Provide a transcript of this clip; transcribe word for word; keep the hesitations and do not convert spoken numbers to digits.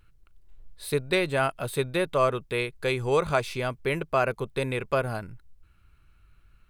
ਸਿੱਧੇ ਜਾਂ ਅਸਿੱਧੇ ਤੌਰ ਉੱਤੇ ਕਈ ਹੋਰ ਹਾਸ਼ੀਆ ਪਿੰਡ ਪਾਰਕ ਉੱਤੇ ਨਿਰਭਰ ਹਨ।